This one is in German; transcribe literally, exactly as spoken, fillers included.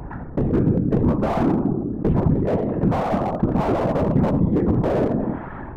Ich will nicht mal sagen, ich habe mich echt total auf die Immobilie gefreut.